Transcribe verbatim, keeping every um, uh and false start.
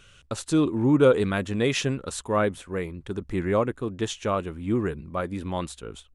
A still ruder imagination ascribes rain to the periodical discharge of urine by these monsters.